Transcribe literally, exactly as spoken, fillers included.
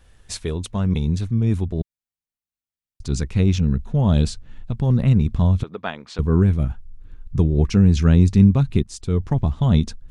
fields by means of movable as occasion requires upon any part of the banks of a river. The water is raised in buckets to a proper height